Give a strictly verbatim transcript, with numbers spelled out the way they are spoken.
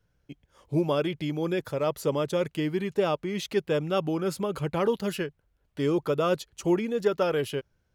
હું મારી ટીમોને ખરાબ સમાચાર કેવી રીતે આપીશ કે તેમના બોનસમાં ઘટાડો થશે? તેઓ કદાચ છોડીને જતા રહેશે.